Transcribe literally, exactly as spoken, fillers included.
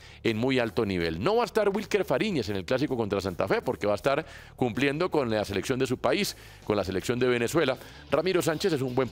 en muy alto nivel. No va a estar Wilker Fariñez en el clásico contra Santa Fe porque va a estar cumpliendo con la selección de su país, con la selección de Venezuela. Ramiro Sánchez es un buen